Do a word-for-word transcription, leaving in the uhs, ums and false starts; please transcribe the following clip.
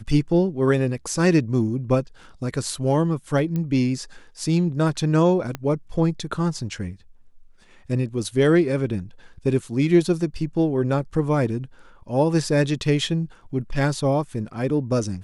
The people were in an excited mood, but, like a swarm of frightened bees, seemed not to know at what point to concentrate. And it was very evident that if leaders of the people were not provided, all this agitation would pass off in idle buzzing.